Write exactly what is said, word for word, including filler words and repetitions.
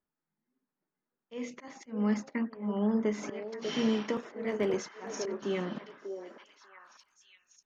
Estas se muestran como un desierto infinito fuera del espacio-tiempo.